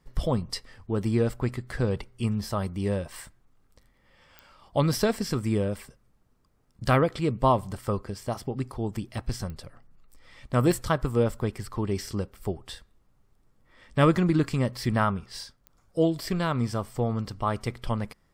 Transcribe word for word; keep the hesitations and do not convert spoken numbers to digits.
point where the earthquake occurred inside the Earth. On the surface of the Earth, directly above the focus, that's what we call the epicenter. Now this type of earthquake is called a slip fault. Now we're going to be looking at tsunamis. All tsunamis are formed by tectonic